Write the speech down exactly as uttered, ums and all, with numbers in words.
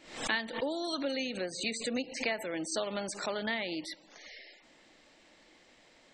And all the believers used to meet together in Solomon's colonnade.